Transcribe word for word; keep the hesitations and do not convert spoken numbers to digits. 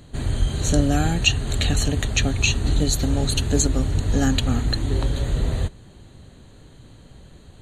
It is a large Catholic church. It is the most visible landmark.